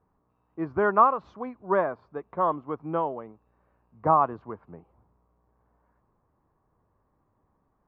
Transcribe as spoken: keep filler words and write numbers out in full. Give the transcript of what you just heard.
Is there not a sweet rest that comes with knowing God is with me?